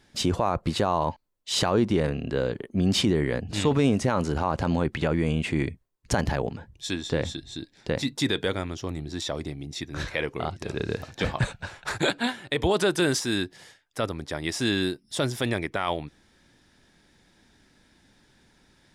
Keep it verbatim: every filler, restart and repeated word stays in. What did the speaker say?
企划比较小一点的名气的人，嗯、说不定这样子的话，他们会比较愿意去站台我们。是是是是，对，记记得不要跟他们说你们是小一点名气的那个 category，啊、对对对，就好了。哎、欸，不过这真的是知道怎么讲，也是算是分享给大家我们。